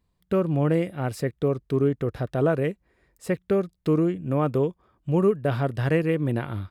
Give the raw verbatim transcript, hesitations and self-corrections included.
Sector ᱢᱚᱲᱮ ᱟᱨ sector ᱛᱩᱨᱩᱭ ᱴᱚᱴᱷᱟ ᱛᱟᱞᱟᱨᱮ ᱾ ᱥᱮᱠᱴᱚᱨ ᱛᱩᱨᱩᱭ ᱱᱚᱣᱟ ᱫᱚ ᱢᱩᱲᱩᱫ ᱰᱟᱦᱟᱨ ᱫᱷᱟᱨᱮ ᱨᱮ ᱢᱮᱱᱟᱜᱼᱟ ᱾